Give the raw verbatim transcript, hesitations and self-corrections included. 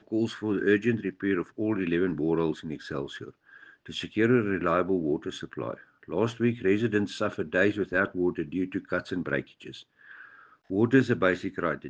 calls for the urgent repair of all eleven boreholes in Excelsior to secure a reliable water supply. Last week, residents suffered days without water due to cuts and breakages. Water is a basic right. The